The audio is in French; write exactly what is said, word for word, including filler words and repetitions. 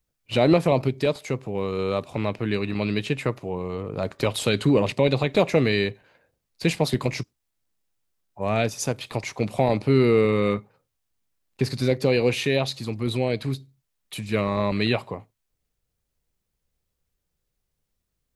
J'aimerais bien faire un peu de théâtre, tu vois, pour euh, apprendre un peu les rudiments du métier, tu vois, pour euh, acteur, tout ça et tout. Alors, j'ai pas envie d'être acteur, tu vois, mais tu sais, je pense que quand tu. Ouais, c'est ça. Puis quand tu comprends un peu euh, qu'est-ce que tes acteurs ils recherchent, ce qu'ils ont besoin et tout, tu deviens meilleur, quoi.